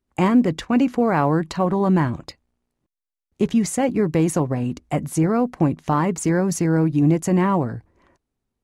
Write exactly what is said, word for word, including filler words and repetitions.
and the twenty-four hour total amount. If you set your basal rate at zero point five zero zero units an hour,